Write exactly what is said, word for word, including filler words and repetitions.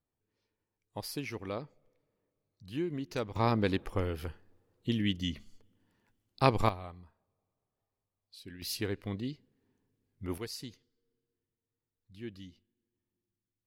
En ces jours-là, Dieu mit Abraham à l'épreuve. Il lui dit : « Abraham !» Celui-ci répondit : « Me voici. » Dieu dit :